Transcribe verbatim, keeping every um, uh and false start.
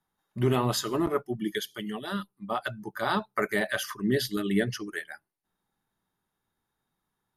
Durant la Segona República Espanyola va advocar perquè es formés l'Aliança Obrera.